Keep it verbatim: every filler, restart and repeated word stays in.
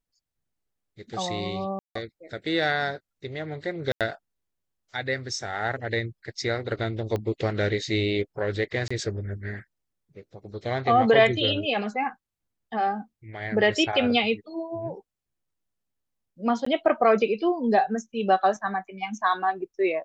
Itu sih. Oh, Eh, oke. Tapi ya timnya mungkin nggak ada yang besar, ada yang kecil, tergantung kebutuhan dari si projectnya sih sebenarnya. Gitu. Kebetulan tim Oh, aku berarti juga ini ya maksudnya eh, lumayan berarti besar. timnya itu Hmm. maksudnya per project itu nggak mesti bakal sama tim yang sama gitu ya.